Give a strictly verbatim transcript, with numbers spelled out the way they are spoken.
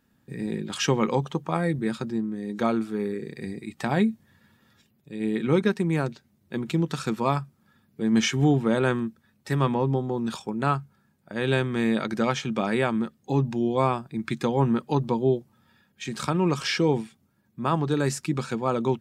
לחשוב על אוקטופאי ביחד עם גל ואיתי. לא הגעתי מיד, הם הקימו את החברה והם ישבו והיה להם תמה מאוד מאוד מאוד נכונה, היה להם הגדרה של בעיה מאוד ברורה עם פתרון מאוד ברור, שהתחלנו לחשוב מה המודל העסקי בחברה ל-Go